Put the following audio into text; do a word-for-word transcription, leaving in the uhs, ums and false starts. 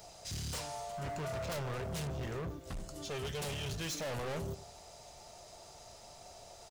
We put the camera in here, so we're going to use this camera